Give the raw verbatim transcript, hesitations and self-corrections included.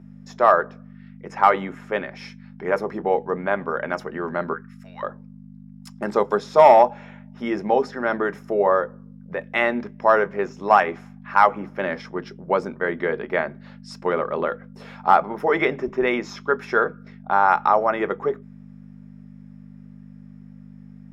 start, it's how you finish, because that's what people remember, and that's what you remember it for. And so for Saul, he is most remembered for the end part of his life, how he finished, which wasn't very good. Again, spoiler alert. Uh, but before we get into today's scripture, uh, I want to give a quick